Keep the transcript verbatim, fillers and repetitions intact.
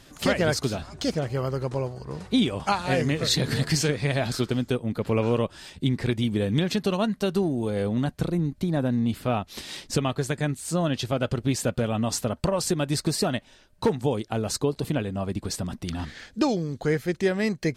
Chi è, Friday, che chi è che l'ha chiamato capolavoro? Io. Ah, eh, ecco. Cioè, questo è assolutamente un capolavoro incredibile. millenovecentonovantadue, una trentina d'anni fa. Insomma, questa canzone ci fa da apripista per la nostra prossima discussione con voi all'ascolto fino alle nove di questa mattina. Dunque, effettivamente